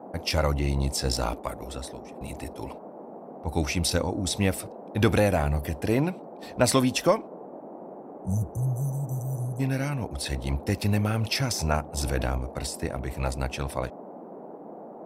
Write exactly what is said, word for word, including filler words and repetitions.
Čarodějnice západu, zasloužený titul. Pokouším se o úsměv. Dobré ráno, Catherine. Na slovíčko? Jen ráno ucedím. Teď nemám čas na... Zvedám prsty, abych naznačil faleš.